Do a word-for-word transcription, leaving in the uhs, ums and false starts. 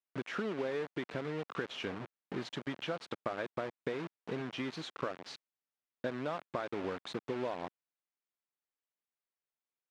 The true way of becoming a Christian is to be justified by faith in Jesus Christ, and not by the works of the law.